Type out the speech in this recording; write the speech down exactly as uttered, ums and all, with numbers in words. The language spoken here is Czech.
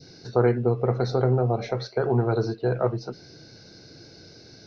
Jako historik byl profesorem na Varšavské univerzitě a vicepremiérem.